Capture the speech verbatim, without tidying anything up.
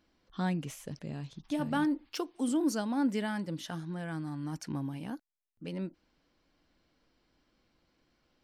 Hangisi veya hikaye? Ya ben çok uzun zaman direndim Şahmeran anlatmamaya. Benim